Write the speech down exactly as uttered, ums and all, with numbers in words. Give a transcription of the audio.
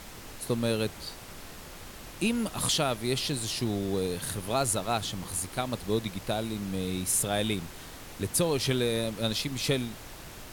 זאת אומרת, אם עכשיו יש איזושהי חברה זרה שמחזיקה מטבעות דיגיטליים ישראלים, לצורך של אנשים של